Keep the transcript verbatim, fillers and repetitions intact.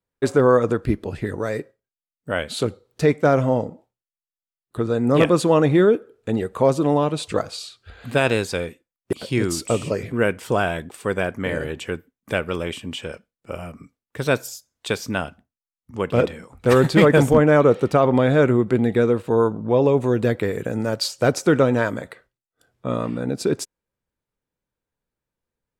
there are other people here, right? Right. So take that home, because none yeah. of us want to hear it, and you're causing a lot of stress. That is a huge ugly red flag for that marriage yeah. or that relationship, because um, that's just not what but you do. There are two I can point out at the top of my head who have been together for well over a decade, and that's that's their dynamic. Um, and it's it's